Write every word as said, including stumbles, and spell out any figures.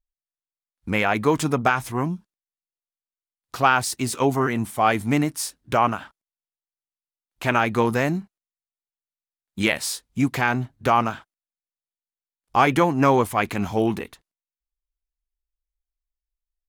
May I go to the bathroom? Class is over in five minutes, Donna. Can I go then? Yes, you can, Donna. I don't know if I can hold it.